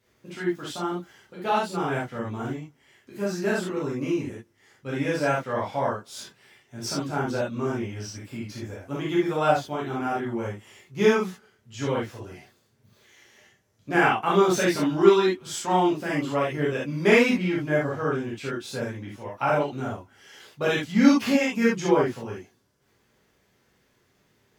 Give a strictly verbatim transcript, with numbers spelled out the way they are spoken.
tree for some, but God's not after our money because he doesn't really need it, but he is after our hearts. And sometimes that money is the key to that. Let me give you the last point and I'm out of your way. Give joyfully. Now, I'm going to say some really strong things right here that maybe you've never heard in a church setting before. I don't know. But if you can't give joyfully,